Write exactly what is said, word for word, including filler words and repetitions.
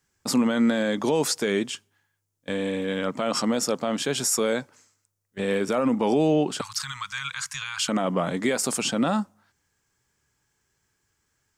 עשינו מעין growth stage, אלפיים וחמש עשרה אלפיים ושש עשרה, זה היה לנו ברור שאנחנו צריכים למדל איך תראה השנה הבאה. הגיע סוף השנה,